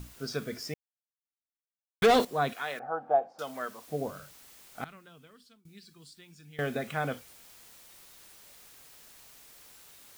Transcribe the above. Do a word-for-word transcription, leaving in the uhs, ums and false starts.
specific scene. It felt like I had heard that somewhere before. I don't know. There were some musical stings in here that kind of